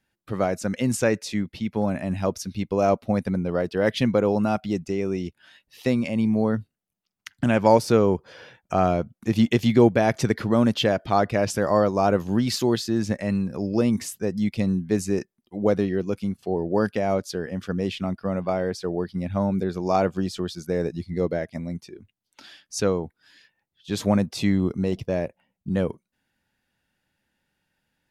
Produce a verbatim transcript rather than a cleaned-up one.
provide some insight to people and, and help some people out, point them in the right direction, but it will not be a daily thing anymore. And I've also, uh, if you if you go back to the Corona Chat podcast, there are a lot of resources and links that you can visit, whether you're looking for workouts or information on coronavirus or working at home. There's a lot of resources there that you can go back and link to. So just wanted to make that note.